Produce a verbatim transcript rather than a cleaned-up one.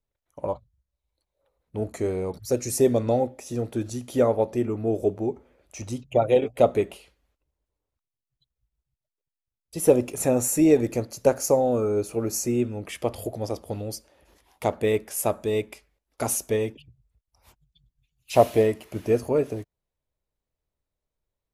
Voilà. Donc, euh, comme ça, tu sais maintenant, que si on te dit qui a inventé le mot robot, tu dis Karel Capek. Tu sais, c'est avec, c'est un C avec un petit accent euh, sur le C, donc je sais pas trop comment ça se prononce. Capek, Sapek, Kaspek, Chapek, peut-être, ouais. t'as-